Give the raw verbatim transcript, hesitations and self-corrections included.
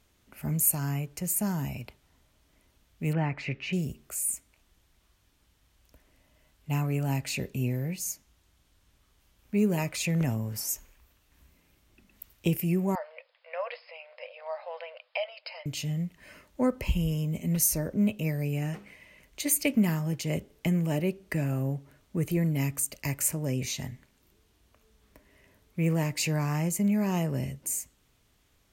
from side to side. Relax your cheeks. Now relax your ears. Relax your nose. If you are noticing that you are holding any tension or pain in a certain area, just acknowledge it and let it go with your next exhalation. Relax your eyes and your eyelids.